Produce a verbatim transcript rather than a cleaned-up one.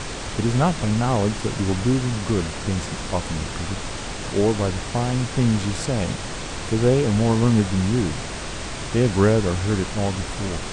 It is not by knowledge that you will do them good, Vincent often repeated, or by the fine things you say, for they are more learned than you. They have read or heard it all before.